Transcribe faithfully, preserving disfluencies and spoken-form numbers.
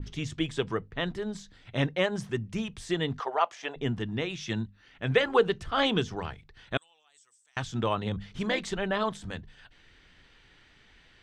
He speaks of repentance and ends the deep sin and corruption in the nation. And then when the time is right and all eyes are fastened on him, he makes an announcement.